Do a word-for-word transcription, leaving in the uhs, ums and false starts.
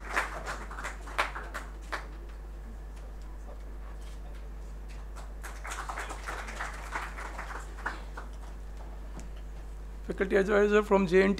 Faculty advisor from J N T